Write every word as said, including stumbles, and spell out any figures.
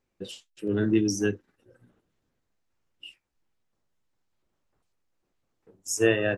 الشغلانة دي بالذات ازاي يعني؟